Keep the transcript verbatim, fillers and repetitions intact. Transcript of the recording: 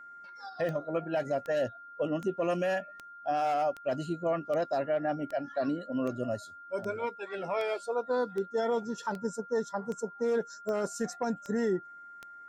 সেই সকলোবিলাক যাতে উন্নতি পলমে প্ৰাদেশিকৰণ কৰে তাৰ কাৰণে আমি কাণ টানি অনুৰোধ জনাইছোঁ। ধন্যবাদ থাকিল। হয়, আচলতে বি টি আৰৰ যি শান্তি চুক্তি, এই শান্তি চুক্তিৰ ছিক্স পইণ্ট থ্ৰী